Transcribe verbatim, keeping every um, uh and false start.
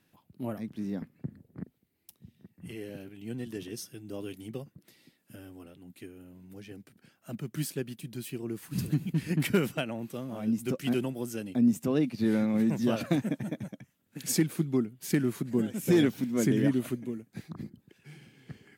Voilà. Avec plaisir. Et euh, Lionel Dagès, d'ordre libre. Euh, voilà, donc euh, moi j'ai un peu, un peu plus l'habitude de suivre le foot que Valentin euh, histo- depuis un, de nombreuses années. Un historique, j'ai envie de dire. Voilà. C'est le football, c'est le football. C'est le football. C'est lui le football.